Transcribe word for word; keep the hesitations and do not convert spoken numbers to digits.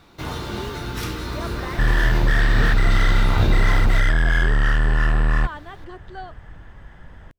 कानात घातलं.